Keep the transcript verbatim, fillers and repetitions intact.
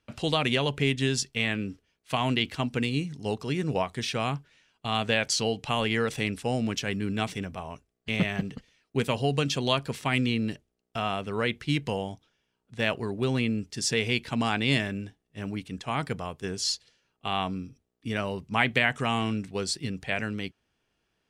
I pulled out of Yellow Pages and found a company locally in Waukesha uh, that sold polyurethane foam, which I knew nothing about. And with a whole bunch of luck of finding uh, the right people that were willing to say, hey, come on in and we can talk about this. Um, you know, my background was in pattern making.